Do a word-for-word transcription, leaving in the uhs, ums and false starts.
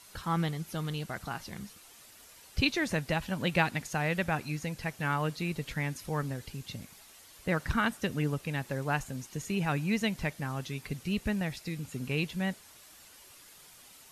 common in so many of our classrooms. Teachers have definitely gotten excited about using technology to transform their teaching. They are constantly looking at their lessons to see how using technology could deepen their students' engagement